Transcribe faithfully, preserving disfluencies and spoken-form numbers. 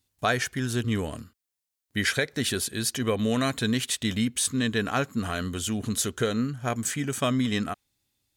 Beispiel Senioren. Wie schrecklich es ist, über Monate nicht die Liebsten in den Altenheimen besuchen zu können, haben viele Familien